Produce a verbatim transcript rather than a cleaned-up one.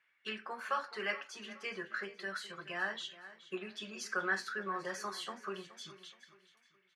Il conforte l'activité de prêteur sur gage et l'utilise comme instrument d'ascension politique.